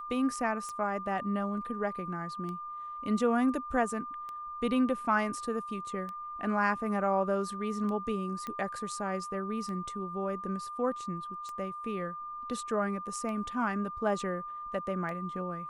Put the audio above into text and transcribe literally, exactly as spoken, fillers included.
being satisfied that no one could recognize me, enjoying the present, bidding defiance to the future, and laughing at all those reasonable beings who exercise their reason to avoid the misfortunes which they fear, destroying at the same time the pleasure that they might enjoy.